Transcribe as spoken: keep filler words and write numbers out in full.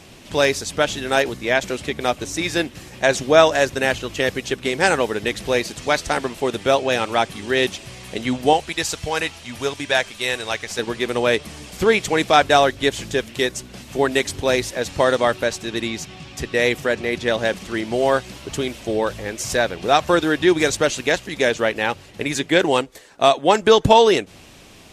Place, especially tonight with the Astros kicking off the season, as well as the national championship game. Head on over to Nick's Place. It's Westheimer before the Beltway on Rocky Ridge, and you won't be disappointed. You will be back again, and like I said, we're giving away three twenty-five dollars gift certificates for Nick's Place as part of our festivities today. Fred and A J will have three more between four and seven. Without further ado, we got a special guest for you guys right now, and he's a good one. Uh, one Bill Polian.